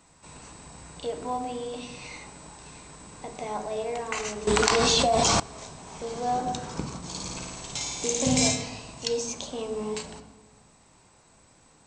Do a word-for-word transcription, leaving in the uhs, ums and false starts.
It will be about later on in the show. We will use this camera.